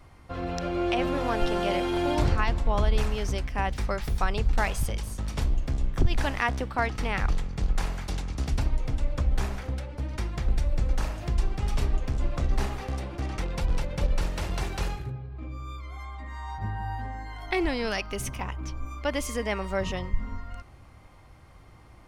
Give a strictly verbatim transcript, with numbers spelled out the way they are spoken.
Everyone can get a cool, high-quality music card for funny prices. Click on Add to Cart now. I know you like this cat, but this is a demo version.